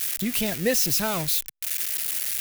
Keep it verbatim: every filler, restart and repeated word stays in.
You can't miss his house.